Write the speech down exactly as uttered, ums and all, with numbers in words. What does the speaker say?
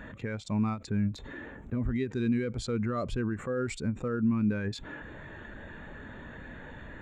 Cast on iTunes. Don't forget that a new episode drops every first and third Mondays.